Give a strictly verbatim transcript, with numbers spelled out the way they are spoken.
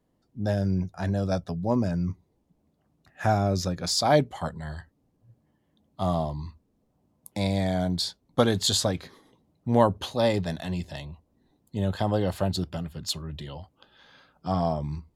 then I know that the woman has like a side partner. Um, and, but it's just like more play than anything, you know, kind of like a friends with benefits sort of deal. Um,